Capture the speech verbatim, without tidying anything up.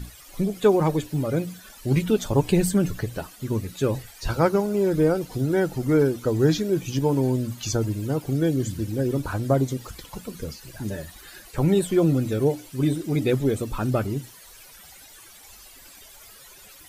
궁극적으로 하고 싶은 말은 우리도 저렇게 했으면 좋겠다 이거겠죠. 자가격리에 대한 국내 국외 그러니까 외신을 뒤집어 놓은 기사들이나 국내 뉴스들이나 이런 반발이 좀 컸던 때였습니다. 네, 격리 수용 문제로 우리 우리 내부에서 반발이